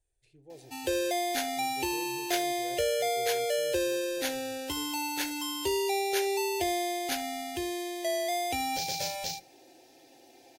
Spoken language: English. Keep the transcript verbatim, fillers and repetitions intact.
He wasn't.